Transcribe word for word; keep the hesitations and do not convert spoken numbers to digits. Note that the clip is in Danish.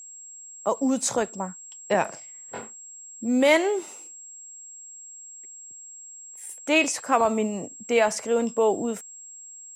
at udtrykke mig. Ja. Men dels kommer min, det at skrive en bog ud